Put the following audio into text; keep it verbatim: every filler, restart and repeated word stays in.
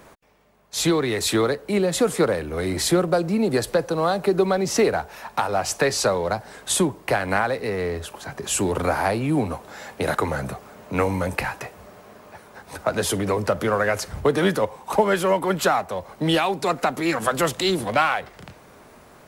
Signori e signore, il signor Fiorello e il signor Baldini vi aspettano anche domani sera, alla stessa ora, su canale, eh, scusate, su Rai uno. Mi raccomando, non mancate. Adesso mi do un tapiro, ragazzi. Avete visto come sono conciato? Mi autoattapiro, faccio schifo, dai.